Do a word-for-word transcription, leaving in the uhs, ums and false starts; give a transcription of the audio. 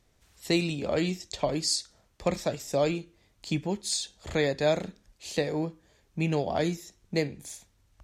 Theuluoedd, toes, porthaethau, cibots, rhaeadr, lliw, minoaidd, nymff.